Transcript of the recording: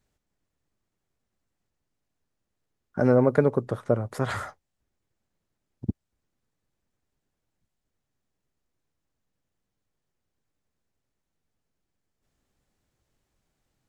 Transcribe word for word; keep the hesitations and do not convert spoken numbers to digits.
انا لو مكانه كنت اختارها بصراحة.